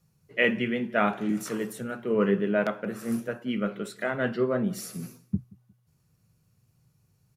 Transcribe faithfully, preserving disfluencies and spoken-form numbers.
È diventato il selezionatore della rappresentativa toscana giovanissimi.